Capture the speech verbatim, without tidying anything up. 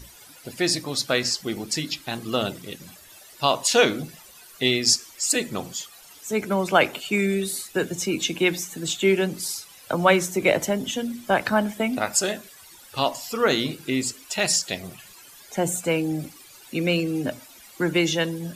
the physical space we will teach and learn in. Part two is signals. Signals like cues that the teacher gives to the students and ways to get attention, that kind of thing. That's it. Part three is testing. Testing, you mean revision